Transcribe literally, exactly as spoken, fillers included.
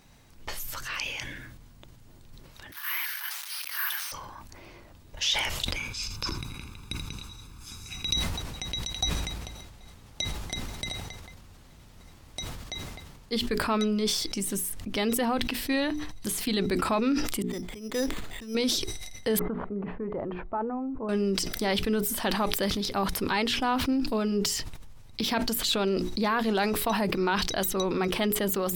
befreien von allem, was dich gerade so beschäftigt. Ich bekomme nicht dieses Gänsehautgefühl, das viele bekommen, diese Tingles. Für mich ist es ein Gefühl der Entspannung und ja, ich benutze es halt hauptsächlich auch zum Einschlafen und ich habe das schon jahrelang vorher gemacht, also man kennt es ja so aus